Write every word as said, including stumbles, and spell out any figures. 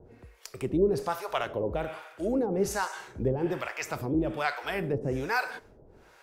que tiene un espacio para colocar una mesa delante para que esta familia pueda comer, desayunar.